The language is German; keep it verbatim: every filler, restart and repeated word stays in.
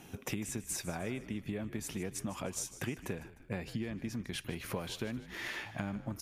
These zwei, die wir ein bisschen jetzt noch als dritte äh, hier in diesem Gespräch vorstellen. Ähm, und